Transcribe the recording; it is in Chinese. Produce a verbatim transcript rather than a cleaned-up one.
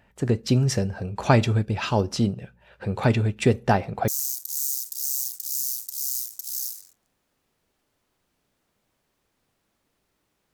这个精神很快就会被耗尽了，很快就会倦怠，很快。